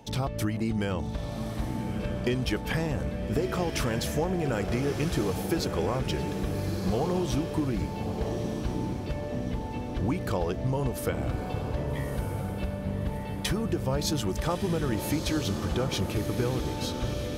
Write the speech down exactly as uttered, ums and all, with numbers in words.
top three D mill. In Japan, they call transforming an idea into a physical object monozukuri. We call it monofab. Two devices with complementary features and production capabilities.